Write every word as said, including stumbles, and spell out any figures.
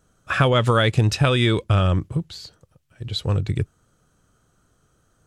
However, I can tell you, um, oops, I just wanted to get